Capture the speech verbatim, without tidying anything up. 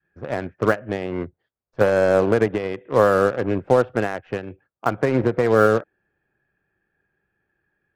and threatening to litigate or an enforcement action on things that they were